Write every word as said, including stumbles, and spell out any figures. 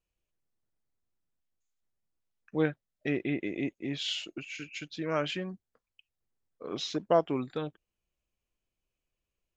Ouais. Et, et, et, et, et ce- tu tu t'imagines, euh, c'est pas tout le temps.